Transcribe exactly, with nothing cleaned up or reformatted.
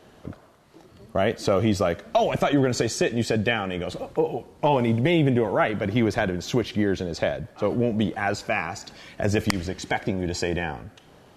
right? So he's like, oh, I thought you were going to say sit, and you said down. And he goes, oh, oh, oh, and he may even do it right, but he was had to switch gears in his head. So it won't be as fast as if he was expecting you to say down.